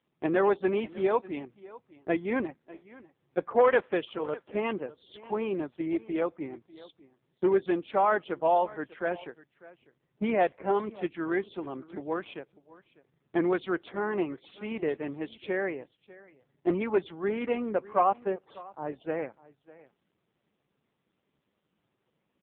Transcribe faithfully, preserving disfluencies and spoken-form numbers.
And there was an Ethiopian, a eunuch, a court official of Candace, queen of the Ethiopians, who was in charge of all her treasure. He had come to Jerusalem to worship and was returning seated in his chariot. And he was reading the prophet Isaiah.